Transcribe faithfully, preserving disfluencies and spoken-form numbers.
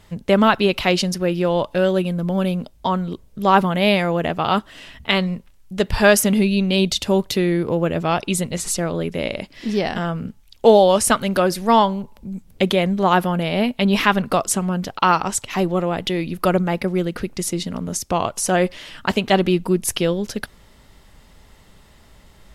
There might be occasions where you're early in the morning on live on air or whatever, and the person who you need to talk to or whatever isn't necessarily there. Yeah. Um, or something goes wrong, again, live on air, and you haven't got someone to ask, hey, what do I do? You've got to make a really quick decision on the spot. So I think that'd be a good skill to